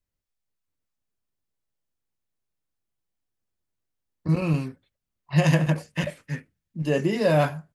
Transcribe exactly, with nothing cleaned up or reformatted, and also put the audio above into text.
Hmm. Jadi ya